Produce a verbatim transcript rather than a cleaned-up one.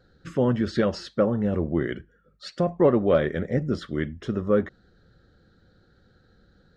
If you find yourself spelling out a word, stop right away and add this word to the vocabulary.